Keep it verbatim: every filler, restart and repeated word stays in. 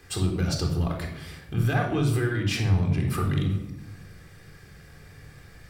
Absolute best of luck. That was very challenging for me.